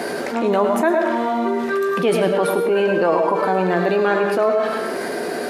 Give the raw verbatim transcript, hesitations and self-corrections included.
Inovca, kde sme postupili do Kokavy nad Rímavicou.